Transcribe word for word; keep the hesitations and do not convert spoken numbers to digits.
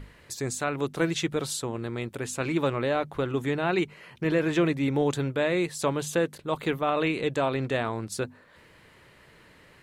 messo in salvo tredici persone mentre salivano le acque alluvionali nelle regioni di Moreton Bay, Somerset, Lockyer Valley e Darling Downs.